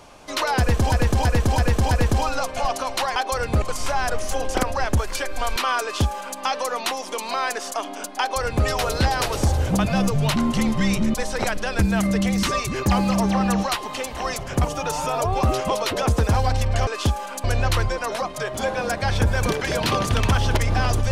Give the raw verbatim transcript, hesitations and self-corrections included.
I go to new side of full-time rapper, check my mileage. I go to move the minus, uh, I go to new allowance. Another one, King B, they say I done enough, they can't see. I'm not a runner-up who can't breathe. I'm still the son of what? Of Augustine, how I keep college. I'm an up and then erupted, looking like I should never be amongst them. I should be out there.